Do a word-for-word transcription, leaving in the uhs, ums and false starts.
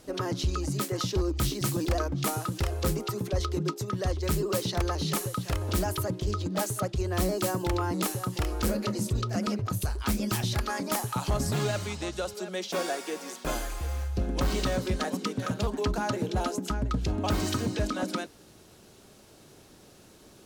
The my cheesy, the show, she's going yappa. Body too flash, keep it too large, everywhere shalasha. That's a kid, that's a kid, I ain't got moanya. Drug is sweet, I ain't passa, I ain't a shananya. I hustle every day just to make sure I get this back. Working every night, make I no go carry last. All the sleepless nights when